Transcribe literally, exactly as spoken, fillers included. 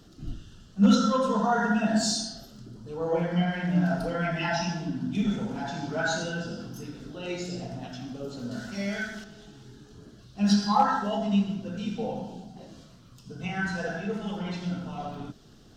And those girls were hard to miss. They were wearing, uh, wearing matching, beautiful matching dresses, complete with lace. They had matching bows in their hair. And as part of welcoming the people, the parents had a beautiful arrangement of flowers